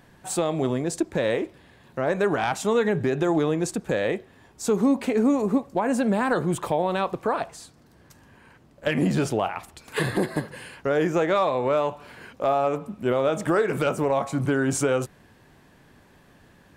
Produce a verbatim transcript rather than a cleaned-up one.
some willingness to pay, right? They're rational. They're going to bid their willingness to pay. So who, can, who, who, why does it matter who's calling out the price? And he just laughed, right? He's like, oh, well, uh, you know, that's great if that's what auction theory says.